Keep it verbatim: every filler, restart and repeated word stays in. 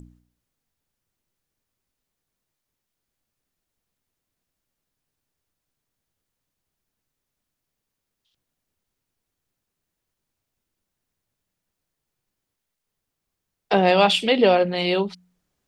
Ah, eu acho melhor, né? Eu